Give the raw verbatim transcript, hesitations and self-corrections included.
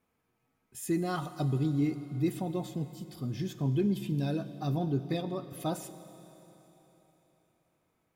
Sénart a brillé, défendant son titre jusqu'en demi-finale avant de perdre face